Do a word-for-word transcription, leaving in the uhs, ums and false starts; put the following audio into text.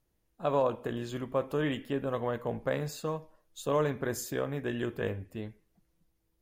A volte gli sviluppatori richiedono come compenso solo le impressioni degli utenti.